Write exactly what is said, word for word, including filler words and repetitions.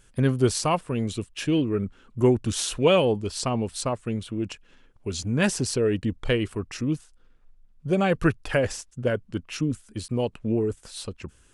And if the sufferings of children go to swell the sum of sufferings which was necessary to pay for truth, then I protest that the truth is not worth such a